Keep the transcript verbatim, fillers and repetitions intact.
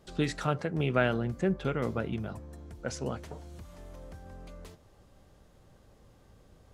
Please contact me via LinkedIn, Twitter, or by email. Best of luck.